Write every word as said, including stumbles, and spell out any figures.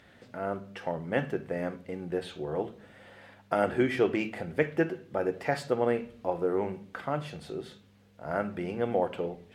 and tormented them in this world, and who shall be convicted by the testimony of their own consciences, and being immortal